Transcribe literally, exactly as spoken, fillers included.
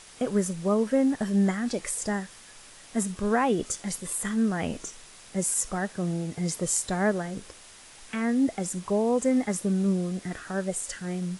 It was woven of magic stuff, as bright as the sunlight, as sparkling as the starlight, and as golden as the moon at harvest time.